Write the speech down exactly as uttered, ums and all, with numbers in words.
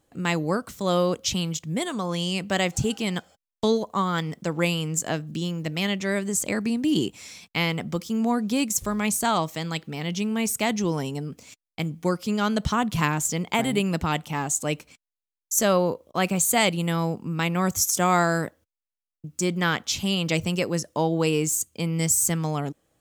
my workflow changed minimally, but I've taken full on the reins of being the manager of this Airbnb and booking more gigs for myself and like managing my scheduling and, and working on the podcast and editing right. the podcast. Like, so like I said, you know, my North Star did not change. I think it was always in this similar